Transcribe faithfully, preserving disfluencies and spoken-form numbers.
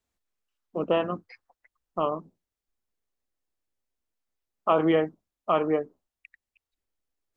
होता है ना। हाँ। आरबीआई। आरबीआई।